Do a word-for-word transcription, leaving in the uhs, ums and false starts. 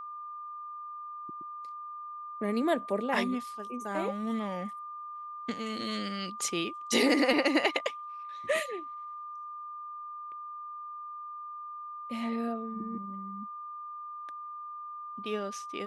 Un animal por la Ay, me falta uno. Mm, sí. um... Dios, Dios.